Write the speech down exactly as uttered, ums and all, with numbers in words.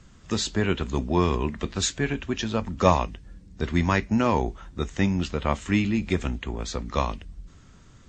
the spirit of the world, but the Spirit which is of God, that we might know the things that are freely given to us of God.